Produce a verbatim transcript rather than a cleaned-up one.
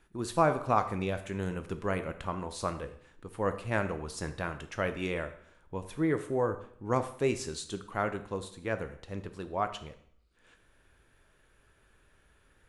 It was five o'clock in the afternoon of the bright autumnal Sunday before a candle was sent down to try the air, while three or four rough faces stood crowded close together, attentively watching it.